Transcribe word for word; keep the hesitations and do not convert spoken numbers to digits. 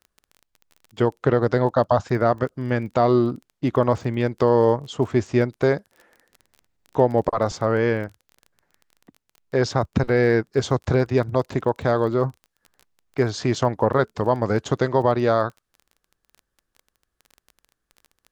Yo creo que tengo capacidad me- mental y conocimiento suficiente como para saber esas tres, esos tres diagnósticos que hago yo, que sí son correctos. Vamos, de hecho tengo varias,